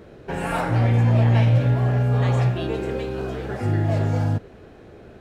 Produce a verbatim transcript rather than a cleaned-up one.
Nice to meet you.